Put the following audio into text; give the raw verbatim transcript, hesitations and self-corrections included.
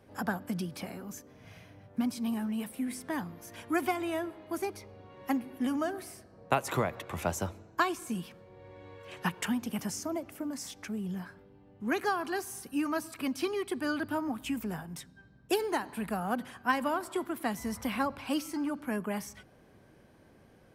about the details, mentioning only a few spells. Revelio, was it? And Lumos? That's correct, Professor. I see. Like trying to get a sonnet from a Streeler. Regardless, you must continue to build upon what you've learned. In that regard, I've asked your professors to help hasten your progress